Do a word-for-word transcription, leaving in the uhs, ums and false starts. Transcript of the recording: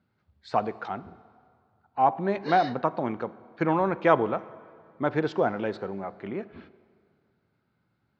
صادق خان، آپ نے، میں بتاتا ہوں ان کا، پھر انہوں نے کیا بولا، میں پھر اس کو اینالائز کروں گا آپ کے لیے۔